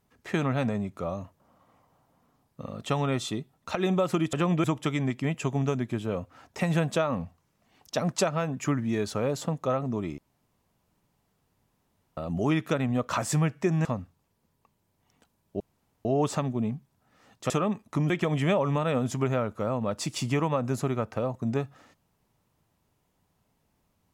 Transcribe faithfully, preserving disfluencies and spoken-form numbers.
표현을 해내니까. 어, 정은혜 씨, 칼림바 소리 저 정도 지속적인 느낌이 조금 더 느껴져요. 텐션 짱, 짱짱한 줄 위에서의 손가락 놀이. 아, 모일까님요, 가슴을 뜯는 선. 오오삼구 님, 저처럼 금대 경주면 얼마나 연습을 해야 할까요? 마치 기계로 만든 소리 같아요. 근데